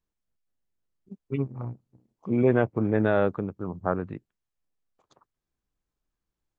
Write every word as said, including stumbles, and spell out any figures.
كلنا كلنا كنا في المرحلة دي.